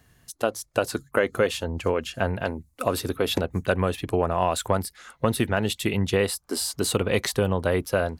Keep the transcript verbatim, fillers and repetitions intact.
That's that's a great question, George, and and obviously the question that that most people want to ask. Once once we've managed to ingest this this sort of external data and